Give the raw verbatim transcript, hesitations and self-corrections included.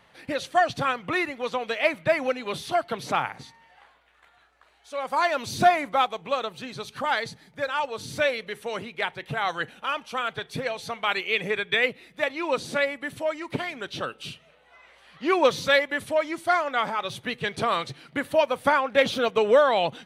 His first time bleeding was on the eighth day when he was circumcised. So if I am saved by the blood of Jesus Christ, then I was saved before he got to Calvary. I'm trying to tell somebody in here today that you were saved before you came to church. You were saved before you found out how to speak in tongues. Before the foundation of the world,